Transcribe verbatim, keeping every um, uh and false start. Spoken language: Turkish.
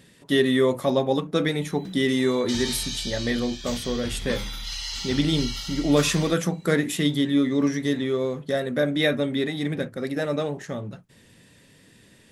geriyor. Kalabalık da beni çok geriyor ilerisi için. Yani mezun olduktan sonra işte ne bileyim ulaşımı da çok garip şey geliyor, yorucu geliyor. Yani ben bir yerden bir yere yirmi dakikada giden adamım şu anda.